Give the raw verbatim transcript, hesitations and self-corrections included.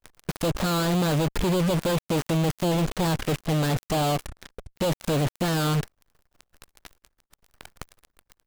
the time I repeated the verses in the seventh chapter to myself, just for the sound.